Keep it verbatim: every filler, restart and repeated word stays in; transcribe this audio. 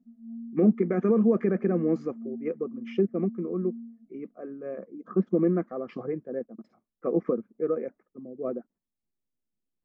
ممكن باعتبار هو كده كده موظف وبيقبض من الشركه، ممكن نقول له يبقى ال- يتخصموا منك على شهرين ثلاثه مثلا كاوفر. ايه رايك في الموضوع ده؟